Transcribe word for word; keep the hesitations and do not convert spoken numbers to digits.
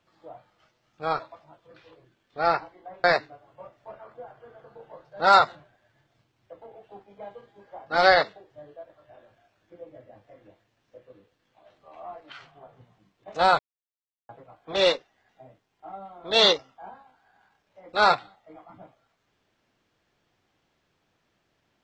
Nah. Nah. Eh. Nah. Nah, eh. Nah. Nih. Nih. Nah.